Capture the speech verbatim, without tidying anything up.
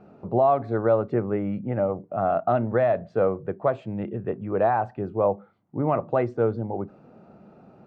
blogs are relatively, you know, uh, unread. So the question that you would ask is, well, we want to place those in what we